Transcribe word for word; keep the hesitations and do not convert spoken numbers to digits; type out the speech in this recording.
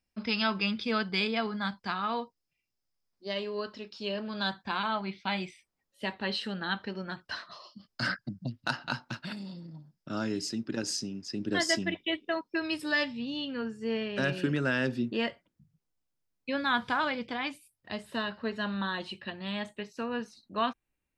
Tem alguém que odeia o Natal, e aí o outro que ama o Natal e faz se apaixonar pelo Natal. Ai, é sempre assim, sempre Mas é assim. porque são filmes levinhos É filme e, leve. e, e o Natal ele traz essa coisa mágica, né? As pessoas gostam